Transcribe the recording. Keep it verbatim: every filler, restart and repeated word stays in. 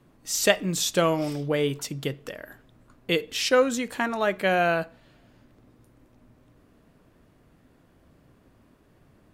set in stone way to get there. It shows you kind of like a